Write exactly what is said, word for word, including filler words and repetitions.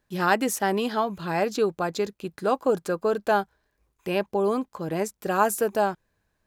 ह्या दिसांनी हांव भायर जेवपाचेर कितलो खर्च करतां तें पळोवन खरेंच त्रास जाता.